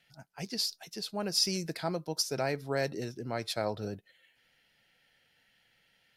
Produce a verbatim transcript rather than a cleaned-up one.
I just, I just want to see the comic books that I've read in, in my childhood